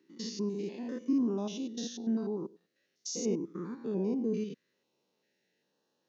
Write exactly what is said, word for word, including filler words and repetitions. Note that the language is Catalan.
Estudi etnològics és conegut, sent probablement d'origen